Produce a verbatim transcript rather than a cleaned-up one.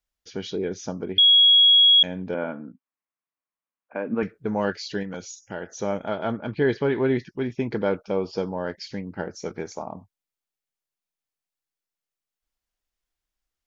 especially as somebody and um uh, like the more extremist parts. So I, I'm I'm curious, what do you, what do you what do you think about those uh, more extreme parts of Islam?